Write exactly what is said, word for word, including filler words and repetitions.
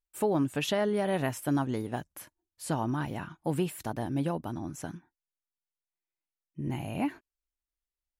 Fånförsäljare resten av livet, sa Maja och viftade med jobbannonsen. Nej,